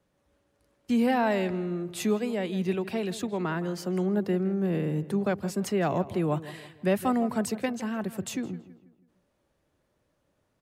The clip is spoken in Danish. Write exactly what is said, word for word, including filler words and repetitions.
De her øhm, tyverier i det lokale supermarked, som nogle af dem, øh, du repræsenterer og oplever, hvad for nogle konsekvenser har det for tyven?